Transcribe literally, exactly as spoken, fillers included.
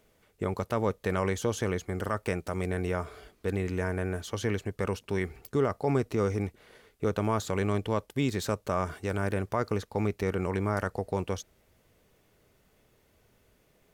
jonka tavoitteena oli sosialismin rakentaminen, ja beniniläinen sosialismi perustui kyläkomiteoihin, joita maassa oli noin tuhatviisisataa, ja näiden paikalliskomiteoiden oli määrä kokoontua